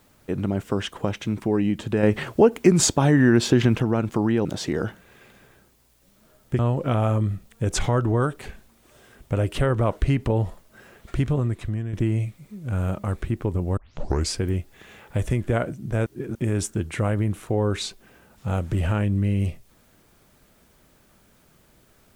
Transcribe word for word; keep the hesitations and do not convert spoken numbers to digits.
Into my first question for you today. What inspired your decision to run for real this year? You know, um, it's hard work, but I care about people. People in the community uh, are people that work for the city. I think that that is the driving force uh, behind me